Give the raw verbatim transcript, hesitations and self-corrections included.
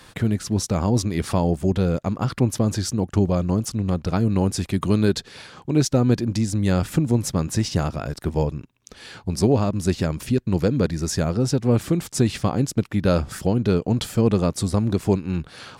Königs Wusterhausen e V wurde am achtundzwanzigsten Oktober neunzehnhundertdreiundneunzig gegründet und ist damit in diesem Jahr fünfundzwanzig Jahre alt geworden. Und so haben sich am vierten November dieses Jahres etwa fünfzig Vereinsmitglieder, Freunde und Förderer zusammengefunden,